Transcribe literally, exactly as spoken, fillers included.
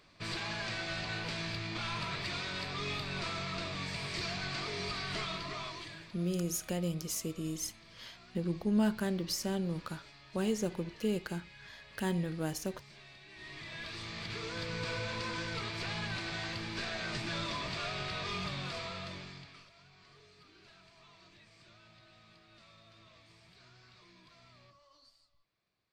Miss kalengeserize nebuguma kandi bisanuka waheza kubiteeka kandi bibasa